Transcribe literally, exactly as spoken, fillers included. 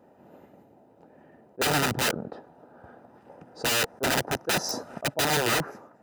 This is important. So we're going to put this up on the roof.